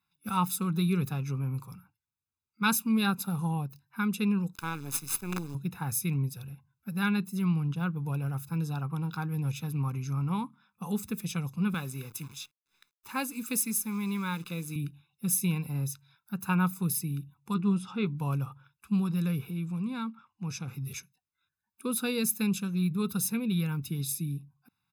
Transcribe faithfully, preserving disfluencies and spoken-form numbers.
یا افسردگی رو تجربه میکنن. مسمومیت حاد همچنین رو قلب و سیستم عروقی تاثیر میذاره و در نتیجه منجر به بالا رفتن ضربان قلب ناشی از ماریجوانا و افت فشار خون وضعیتی میشه. تضعیف سیستم ایمنی مرکزی یا سی ان اس و تنفسی با دوزهای بالا تو مدل‌های حیوانی هم مشاهده شده. دوزهای استنشاقی دو تا سه میلی گرم تی اچ سی